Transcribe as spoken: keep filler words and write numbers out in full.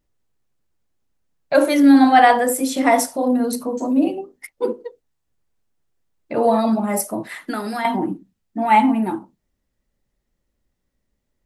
Eu fiz meu namorado assistir High School Musical comigo. Eu amo High School. Não, não é ruim. Não é ruim, não.